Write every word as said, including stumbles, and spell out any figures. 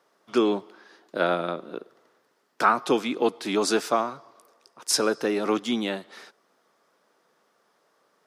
uh, tátovi od Josefa a celé té rodině.